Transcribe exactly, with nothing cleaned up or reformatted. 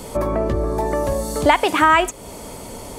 และปิดท้าย